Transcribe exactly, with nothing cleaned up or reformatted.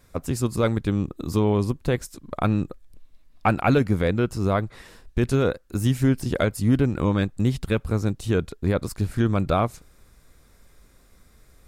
hat sich sozusagen mit dem so Subtext an, an alle gewendet, zu sagen, bitte, sie fühlt sich als Jüdin im Moment nicht repräsentiert. Sie hat das Gefühl, man darf